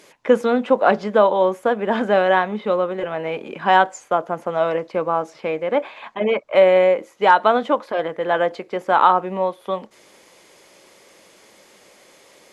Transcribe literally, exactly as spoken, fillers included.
kısmını çok acı da olsa biraz öğrenmiş olabilirim. Hani, hayat zaten sana öğretiyor bazı şeyleri. Hani, eee, s ya, bana çok söylediler açıkçası abim olsun